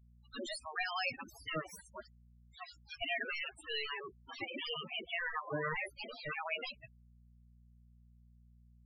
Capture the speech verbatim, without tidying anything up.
I'm just really obsessed with it. You know, I'm in general, I think, you know, we make it.